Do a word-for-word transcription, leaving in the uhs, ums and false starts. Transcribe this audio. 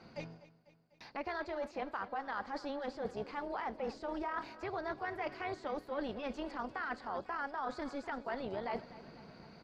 来看到这位前法官呢、啊，他是因为涉及贪污案被收押，结果呢关在看守所里面，经常大吵大闹，甚至向管理员来